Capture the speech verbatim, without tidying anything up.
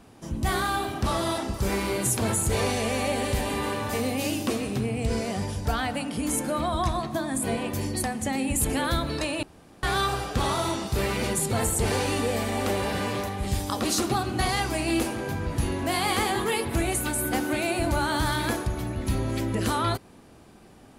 Now on Christmas Day, riding his golden sleigh, Santa is coming. Now on Christmas Day, I wish you a merry, merry Christmas, everyone. The heart